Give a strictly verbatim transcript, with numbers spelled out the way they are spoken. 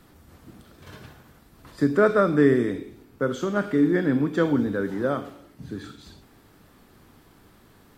Se tratan de personas que viven en mucha vulnerabilidad.